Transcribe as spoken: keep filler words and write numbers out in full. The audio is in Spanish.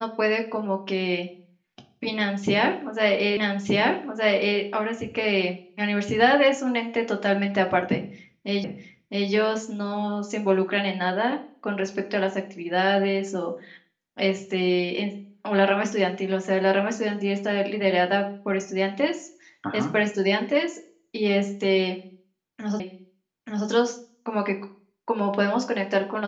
no puede como que financiar, o sea, eh, financiar, o sea, eh, ahora sí que la universidad es un ente totalmente aparte. Ell- Ellos no se involucran en nada con respecto a las actividades o este en- o la rama estudiantil, o sea, la rama estudiantil está liderada por estudiantes, es Ajá. para estudiantes y este nosotros, nosotros como que como podemos conectar con